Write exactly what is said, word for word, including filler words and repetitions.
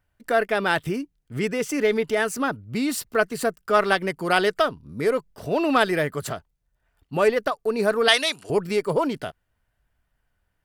करका माथि विदेशी रेमिट्यान्समा बिस प्रतिशत कर लाग्ने कुराले त मेरो खुन उमालिरहेको छ। मैले त उनीहरूलाई नै भोट दिएको हो नि त।